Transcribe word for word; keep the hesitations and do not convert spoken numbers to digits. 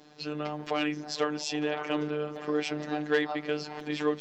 And I'm finally starting to see that come to fruition, and great because these roads